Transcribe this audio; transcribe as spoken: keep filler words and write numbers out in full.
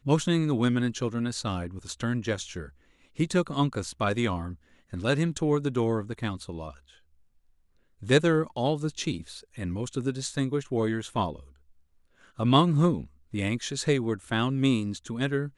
Motioning the women and children aside with a stern gesture, he took Uncas by the arm and led him toward the door of the council lodge. Thither all the chiefs and most of the distinguished warriors followed, among whom the anxious Heyward found means to enter